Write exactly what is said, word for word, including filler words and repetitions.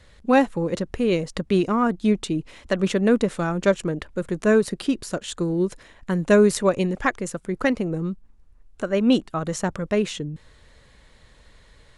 Wherefore it appears to be our duty that we should notify our judgment both to those who keep such schools and those who are in the practice of frequenting them, that they meet our disapprobation.